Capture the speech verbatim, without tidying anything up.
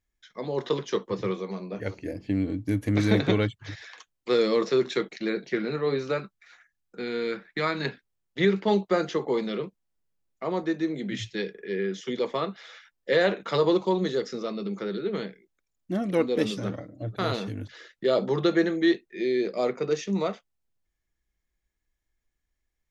Ama ortalık çok batar o zaman da. Yok yani şimdi temizlemekle uğraşmıyorum. Ee, Ortalık çok kirle- kirlenir. O yüzden e, yani beer pong ben çok oynarım. Ama dediğim gibi işte e, suyla falan. Eğer kalabalık olmayacaksınız anladığım kadarıyla değil mi? Ya Kendi dört beş tane aranızda. var arkadaş Ha. çevresi. Ya burada benim bir e, arkadaşım var.